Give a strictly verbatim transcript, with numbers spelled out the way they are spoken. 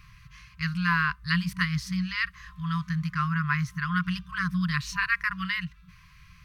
Es la, la lista de Schindler, una auténtica obra maestra, una película dura. Sara Carbonell.